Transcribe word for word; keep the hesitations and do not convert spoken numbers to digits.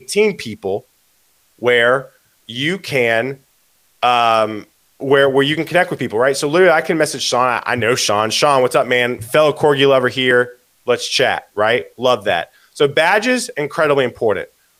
eighteen people where you can, um, where where you can connect with people, right? So literally, I can message Sean. I, I know Sean. Sean, what's up, man? Fellow corgi lover here. Let's chat, right? Love that. So badges, incredibly important.